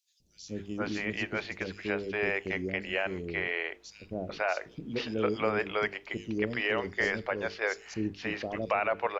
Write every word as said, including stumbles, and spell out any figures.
Aquí Entonces, sí- y dice que entonces sí que supuestamente escuchaste que querían querían que, que, o sea, o sea, lo, lo lo de, de, lo de que, que, que que pidieron que que España España se, se, se se disculpara por disculpara por la